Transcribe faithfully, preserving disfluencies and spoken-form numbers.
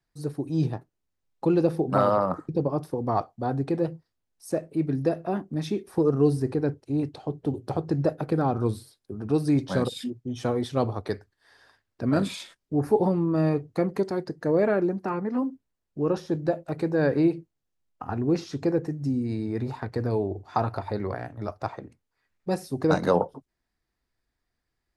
فوقيها. كل ده فوق بعض، اه. في طبقات فوق بعض. بعد كده سقي بالدقة ماشي فوق الرز كده، ت- ايه تحط تحط الدقة كده على الرز، الرز يتشرب ماشي. يشربها كده. تمام. ماشي. وفوقهم آه، كام قطعة الكوارع اللي انت عاملهم، ورش الدقة كده ايه على الوش كده، تدي ريحة كده وحركة حلوة يعني، لقطة حلوة. بس وكده. جو.